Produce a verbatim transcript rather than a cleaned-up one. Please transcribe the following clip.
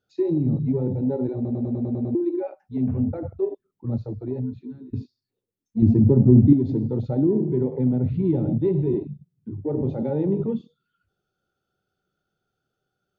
diseño iba a depender de la pública y en contacto con las autoridades nacionales y el sector productivo y el sector salud, pero emergía desde los cuerpos académicos